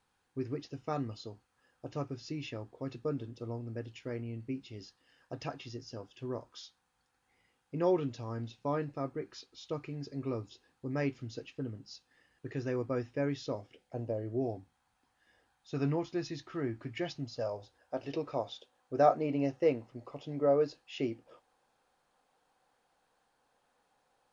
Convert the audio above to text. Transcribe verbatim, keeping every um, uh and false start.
with which the fan mussel, a type of seashell quite abundant along the Mediterranean beaches, attaches itself to rocks. In olden times, fine fabrics, stockings, and gloves were made from such filaments, because they were both very soft and very warm. So the Nautilus's crew could dress themselves at little cost, without needing a thing from cotton growers, sheep,